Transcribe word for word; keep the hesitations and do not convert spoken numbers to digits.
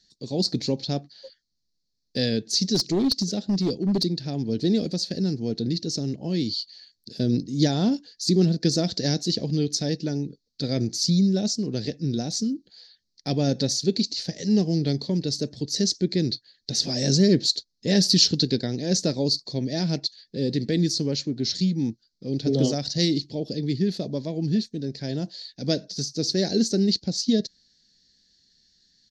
rausgedroppt habe, äh, zieht es durch, die Sachen, die ihr unbedingt haben wollt. Wenn ihr etwas verändern wollt, dann liegt es an euch. Ähm, ja, Simon hat gesagt, er hat sich auch eine Zeit lang dran ziehen lassen oder retten lassen, aber dass wirklich die Veränderung dann kommt, dass der Prozess beginnt, das war er selbst. Er ist die Schritte gegangen, er ist da rausgekommen, er hat äh, dem Benny zum Beispiel geschrieben und hat genau. gesagt, hey, ich brauche irgendwie Hilfe, aber warum hilft mir denn keiner? Aber das, das wäre ja alles dann nicht passiert,